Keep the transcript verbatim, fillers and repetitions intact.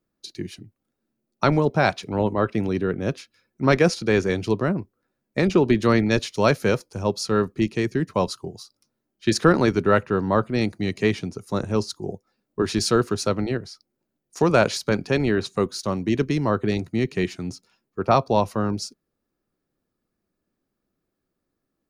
institution. I'm Will Patch, Enrollment Marketing Leader at Niche, and my guest today is Angela Brown. Angela will be joining Niche July fifth to help serve P K through twelve schools. She's currently the Director of Marketing and Communications at Flint Hills School, where she served for seven years. Before that, she spent ten years focused on B two B marketing and communications for top law firms.